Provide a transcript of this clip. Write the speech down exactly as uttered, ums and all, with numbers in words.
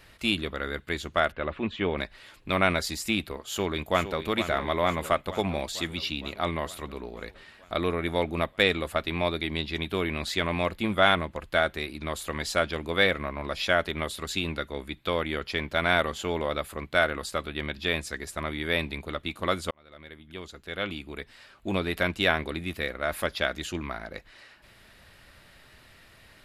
Tiglio per aver preso parte alla funzione, non hanno assistito solo in quanto autorità, ma lo hanno fatto commossi e vicini al nostro dolore. A loro rivolgo un appello: fate in modo che i miei genitori non siano morti invano, portate il nostro messaggio al governo, non lasciate il nostro sindaco Vittorio Centanaro solo ad affrontare lo stato di emergenza che stanno vivendo in quella piccola zona della meravigliosa Terra Ligure, uno dei tanti angoli di terra affacciati sul mare.